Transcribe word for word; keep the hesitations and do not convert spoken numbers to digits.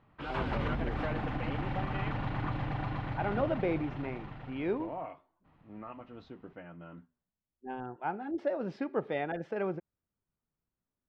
You're not going to credit the baby by name? I don't know the baby's name. Do you? Oh, not much of a super fan then. No, I'm not going to say I was a super fan. I just said it was a